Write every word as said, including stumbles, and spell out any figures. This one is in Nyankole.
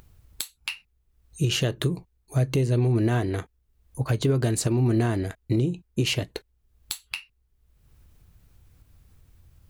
ishatu watezamu omunaana okagibaganisamu omunaana ni ishatu.